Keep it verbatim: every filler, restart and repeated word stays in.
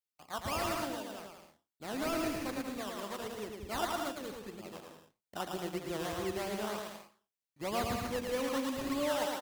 అపారమైన నయాన్ని సంగతిగా ఎవరైతే ప్రార్థన చేస్తున్నారో ప్రార్థన విగ్రహం జవాబిచ్చే దేవుడు ఉంటుందో